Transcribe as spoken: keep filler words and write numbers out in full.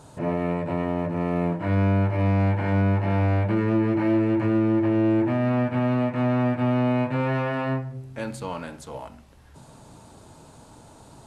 And so on and so on.